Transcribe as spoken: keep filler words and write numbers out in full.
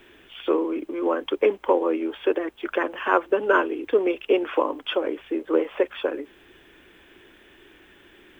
So we, we want to empower you so that you can have the knowledge to make informed choices where sexuality